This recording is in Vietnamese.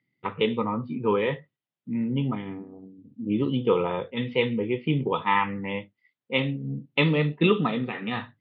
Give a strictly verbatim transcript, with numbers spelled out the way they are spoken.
Đặc điểm của nó với chị rồi ấy. Ừm, nhưng mà ví dụ như, kiểu là, em xem mấy cái phim của Hàn nè, em em em cái lúc mà em rảnh nha